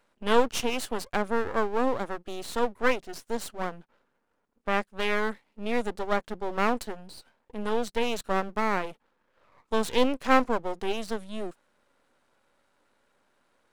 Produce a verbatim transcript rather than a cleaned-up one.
No chase was ever or will ever be so great as this one. Back there, near the Delectable Mountains, in those days gone by, those incomparable days of youth,